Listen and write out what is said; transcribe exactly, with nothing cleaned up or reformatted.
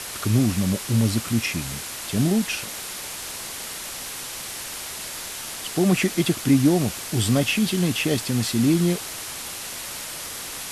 к нужному умозаключению, тем лучше. С помощью этих приемов у значительной части населения